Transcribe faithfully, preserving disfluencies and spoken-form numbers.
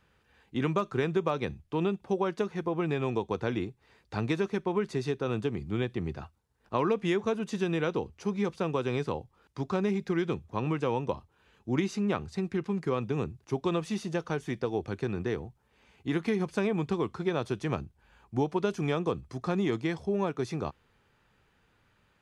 이른바 그랜드 바겐 또는 포괄적 해법을 내놓은 것과 달리 단계적 해법을 제시했다는 점이 눈에 띕니다. 아울러 비핵화 조치 전이라도 초기 협상 과정에서 북한의 히토류 등 광물 자원과 우리 식량, 생필품 교환 등은 조건 없이 시작할 수 있다고 밝혔는데요. 이렇게 협상의 문턱을 크게 낮췄지만 무엇보다 중요한 건 북한이 여기에 호응할 것인가.